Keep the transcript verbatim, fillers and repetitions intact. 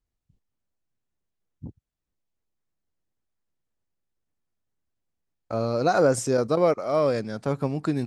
آه لا، بس يعتبر اه يعني يعتبر كان ممكن